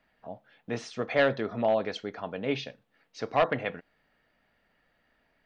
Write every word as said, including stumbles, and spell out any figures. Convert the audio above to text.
This is repaired through homologous recombination. So PARP inhibitors